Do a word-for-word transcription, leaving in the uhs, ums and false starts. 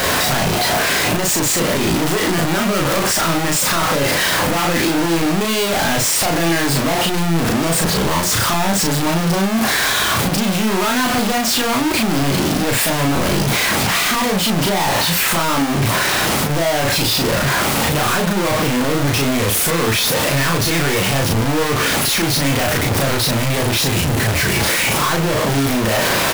fight. Mississippi. You've written a number of books on this topic. Robert E. Lee and Me, uh, Southerners Reckoning with Myth of the Lost Cause is one of them. Did you run up against your own community, your family? How did you get from there to here? Now, I grew up in Northern Virginia first, and Alexandria has more streets named after Confederates than any other city in the country. I grew up believing that